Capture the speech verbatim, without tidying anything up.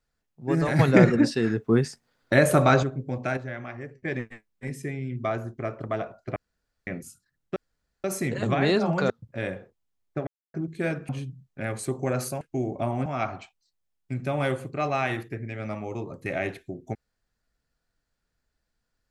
Vou dar uma olhada nisso aí depois. Essa base de contagem é uma referência em base para trabalhar trends. Então, assim, É vai da mesmo, onde cara? é. Então, aquilo que é, de- é o seu coração, tipo, aonde não arde. Então, aí eu fui pra lá, eu terminei meu namoro, até, aí, tipo,